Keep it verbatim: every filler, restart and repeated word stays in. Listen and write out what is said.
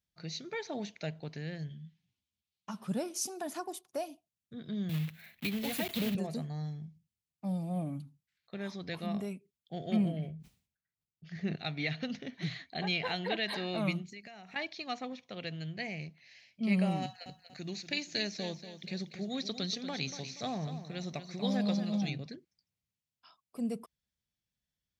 그 신발 사고 싶다 했거든. 아 그래? 신발 사고 싶대? 음음. 린지 혹시 하이킹 브랜드도? 좋아하잖아. 어어. 그래서 내가 근데 음. 어어어. 아 미안. 아니 안 그래도 어. 민지가 하이킹화 사고 싶다 그랬는데 걔가 음. 그 노스페이스에서 계속 보고 있었던 신발이 있었어. 그래서 나 그거 살까 생각 어. 중이거든. 근데 그